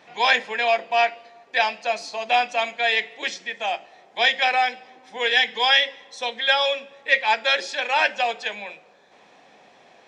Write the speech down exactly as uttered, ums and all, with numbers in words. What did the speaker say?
गोय फुडें व्हरपाक ते आमचा सदांच आमकां एक पुश दिता गोंयकारांक हे गोंय सगळ्याहून एक आदर्श राज्य जावचें म्हूण